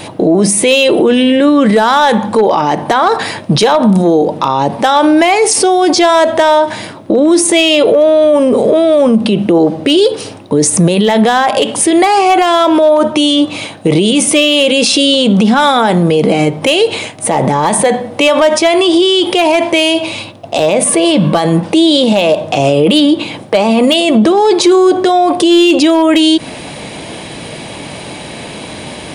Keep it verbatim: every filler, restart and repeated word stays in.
उसे उल्लू रात को आता, जब वो आता मैं सो जाता। उसे ऊन ऊन की टोपी, उसमें लगा एक सुनहरा मोती। ऋषि ऋषि ध्यान में रहते, सदा सत्य वचन ही कहते। ऐसे बनती है एड़ी, पहने दो जूतों की जोड़ी।